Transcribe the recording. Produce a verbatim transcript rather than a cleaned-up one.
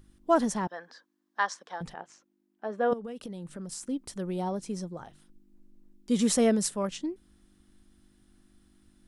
"What has happened?" asked the Countess, as though awakening from a sleep to the realities of life. "Did you say a misfortune?"